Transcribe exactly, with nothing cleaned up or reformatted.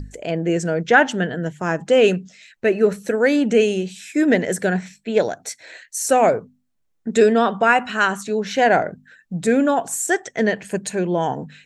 and there's no judgment in the five D, but your three D human is going to feel it. So do not bypass your shadow. Do not sit in it for too long.